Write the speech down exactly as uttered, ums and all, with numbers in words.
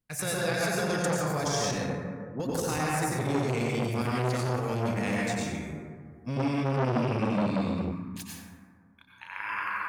That's, a, that's another tough question. What, what classic video game do you find yourself going back to? Mm-hmm.